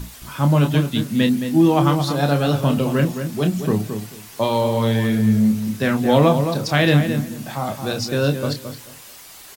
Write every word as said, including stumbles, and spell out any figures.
hamrende dygtig, men udover ham, så er der været Hunter Renfrow og øh, Darren Waller, der tight end, har været skadet, og